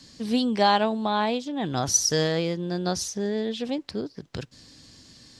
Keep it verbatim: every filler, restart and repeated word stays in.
vingaram mais na nossa, na nossa juventude, porque